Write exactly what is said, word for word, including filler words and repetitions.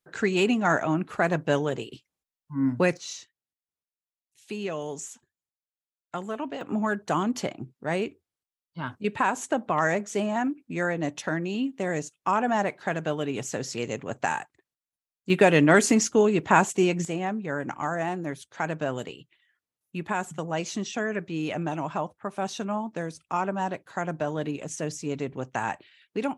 creating our own credibility, mm. which feels a little bit more daunting, right? Yeah. You pass the bar exam, you're an attorney, there is automatic credibility associated with that. You go to nursing school, you pass the exam, you're an R N, there's credibility. You pass the licensure to be a mental health professional, there's automatic credibility associated with that. We don't